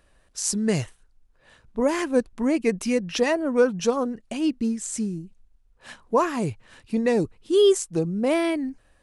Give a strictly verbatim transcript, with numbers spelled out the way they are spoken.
Smith, Brevet Brigadier General John A B C. Why, you know, he's the man.